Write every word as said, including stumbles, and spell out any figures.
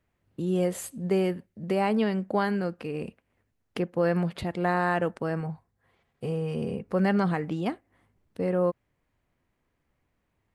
y es de, de año en cuando que, que podemos charlar o podemos eh, ponernos al día, pero